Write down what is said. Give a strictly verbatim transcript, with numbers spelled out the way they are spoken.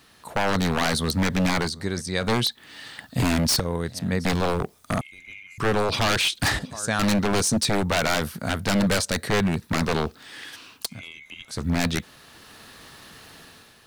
quality-wise was maybe not as good as the others, and so it's maybe a little uh, brittle, harsh sounding to listen to. But I've I've done the best I could with my little uh, of magic.